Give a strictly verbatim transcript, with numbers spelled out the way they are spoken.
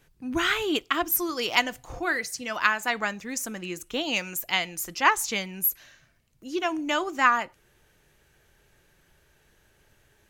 Right. Absolutely. And of course, you know, as I run through some of these games and suggestions, you know, know that